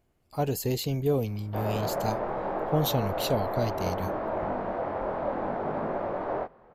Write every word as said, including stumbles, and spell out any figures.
ある精神病院に入院した。本社の記者は書いている。